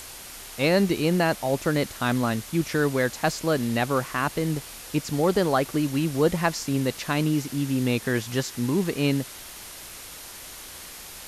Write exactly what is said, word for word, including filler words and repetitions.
And in that alternate timeline future where Tesla never happened, it's more than likely we would have seen the Chinese E V makers just move in